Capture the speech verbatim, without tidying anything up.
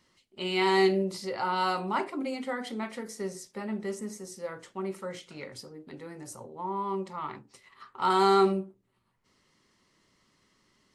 And uh, my company, Interaction Metrics, has been in business. This is our twenty-first year. So we've been doing this a long time. Um,